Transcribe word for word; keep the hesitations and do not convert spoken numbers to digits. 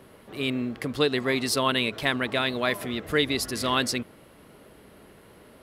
in completely redesigning a camera, going away from your previous designs and